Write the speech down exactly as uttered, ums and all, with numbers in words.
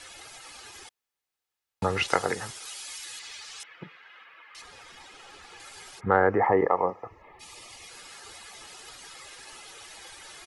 ما بشتغل يعني. ما دي حقيقة برضه.